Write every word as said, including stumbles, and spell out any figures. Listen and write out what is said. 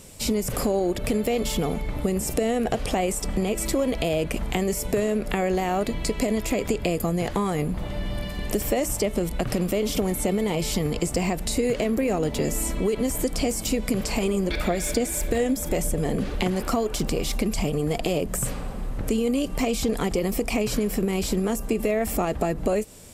is called conventional, when sperm are placed next to an egg and the sperm are allowed to penetrate the egg on their own. The first step of a conventional insemination is to have two embryologists witness the test tube containing the processed sperm specimen and the culture dish containing the eggs. The unique patient identification information must be verified by both